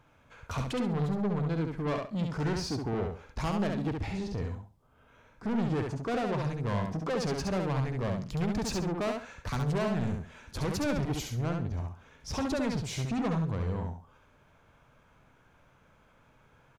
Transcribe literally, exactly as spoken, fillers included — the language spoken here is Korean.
갑자기 권성동 원내대표가 이 글을 쓰고 다음날 이게 폐지돼요. 그러면 이게 국가라고 하는 건, 국가의 절차라고 하는 건 김용태 최고가 강조하는 절차가 되게 중요합니다. 선정해서 주기로 한 거예요.